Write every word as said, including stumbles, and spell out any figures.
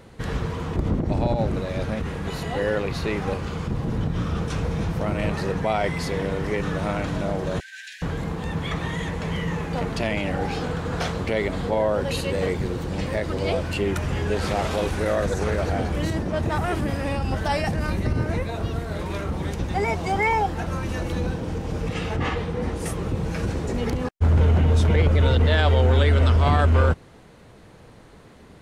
the haul today. I think you can just barely see the front ends of the bikes there. They're getting behind all the containers. We're taking a barge today because it's a heck of a lot cheaper. This is how close we are to the wheelhouse. Speaking of the devil, we're leaving the harbor.